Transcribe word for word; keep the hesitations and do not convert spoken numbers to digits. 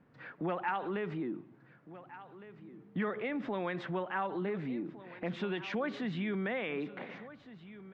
will outlive you. Will outlive you. Your influence will outlive you. And so the choices you make